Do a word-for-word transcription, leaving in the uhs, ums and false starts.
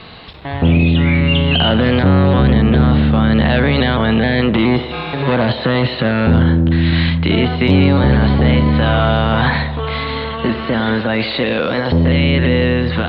I've been on one enough fun every now and then. Do you see what I say, so? Do you see when I say so? It sounds like shit when I say this, but